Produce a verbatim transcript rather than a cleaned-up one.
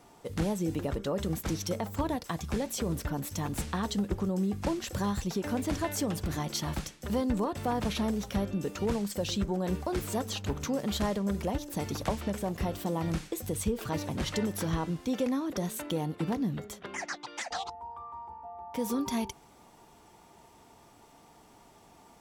Mit mehrsilbiger Bedeutungsdichte erfordert Artikulationskonstanz, Atemökonomie und sprachliche Konzentrationsbereitschaft. Wenn Wortwahlwahrscheinlichkeiten, Betonungsverschiebungen und Satzstrukturentscheidungen gleichzeitig Aufmerksamkeit verlangen, ist es hilfreich, eine Stimme zu haben, die genau das gern übernimmt. Gesundheit